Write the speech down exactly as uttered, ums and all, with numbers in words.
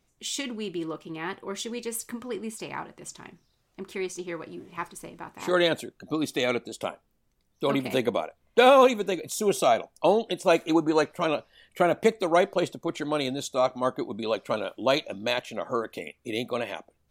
should we be looking at, or should we just completely stay out at this time? I'm curious to hear what you have to say about that. Short answer, completely stay out at this time. Don't okay. even think about it. Don't even think. It's suicidal. It's like, it would be like trying to trying to pick the right place to put your money in this stock market would be like trying to light a match in a hurricane. It ain't going to happen.